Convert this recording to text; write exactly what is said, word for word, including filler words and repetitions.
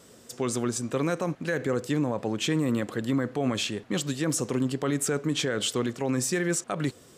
Пользовались интернетом для оперативного получения необходимой помощи. Между тем, сотрудники полиции отмечают, что электронный сервис облегчает